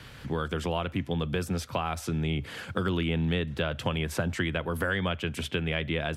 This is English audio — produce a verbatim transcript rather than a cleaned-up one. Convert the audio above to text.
where there's a lot of people in the business class in the early and mid uh, twentieth century that were very much interested in the idea as